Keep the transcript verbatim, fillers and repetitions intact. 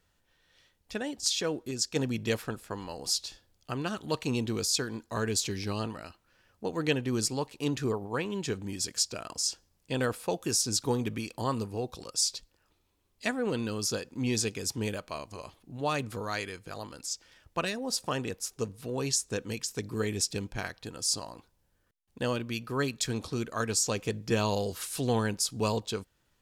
Tonight's show is going to be different from most. I'm not looking into a certain artist or genre. What we're going to do is look into a range of music styles, and our focus is going to be on the vocalist. Everyone knows that music is made up of a wide variety of elements, but I always find it's the voice that makes the greatest impact in a song. Now, it'd be great to include artists like Adele, Florence Welch of